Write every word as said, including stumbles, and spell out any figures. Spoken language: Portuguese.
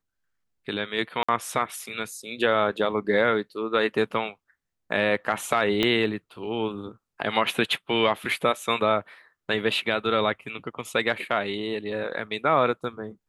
Que ele é meio que um assassino assim de, a- de aluguel e tudo. Aí tentam é, caçar ele e tudo. Aí mostra, tipo, a frustração da, da investigadora lá que nunca consegue achar ele. É, é bem da hora também.